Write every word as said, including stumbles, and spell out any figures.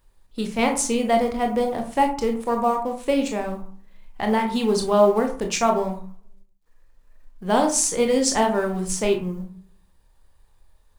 He fancied that it had been effected for Barkilphedro, and that he was well worth the trouble. Thus it is ever with Satan.